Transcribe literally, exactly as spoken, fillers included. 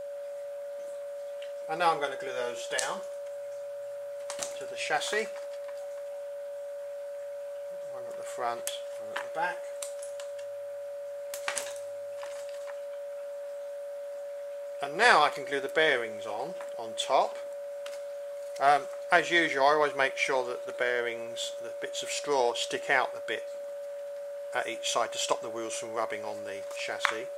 And now I'm going to glue those down to the chassis. One at the front, one at the back. And now I can glue the bearings on, on top. Um, as usual, I always make sure that the bearings, the bits of straw, stick out a bit at each side to stop the wheels from rubbing on the chassis.